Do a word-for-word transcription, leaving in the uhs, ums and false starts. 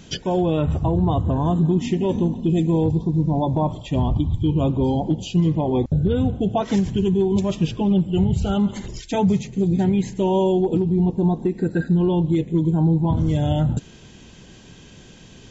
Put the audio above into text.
szkołę w Almatach był sierotą, którego wychowywała babcia i która go utrzymywała. Był chłopakiem, który był no właśnie szkolnym prymusem, chciał być programistą, lubił matematykę, technologię, programowanie.